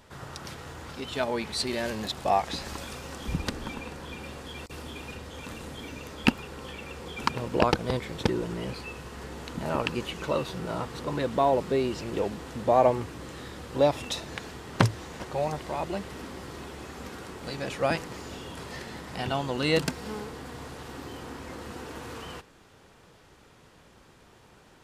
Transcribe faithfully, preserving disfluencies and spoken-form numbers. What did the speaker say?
Get y'all where you can see down in this box. No blocking entrance doing this. That ought to get you close enough. It's going to be a ball of bees in your bottom left corner probably. I believe that's right. And on the lid.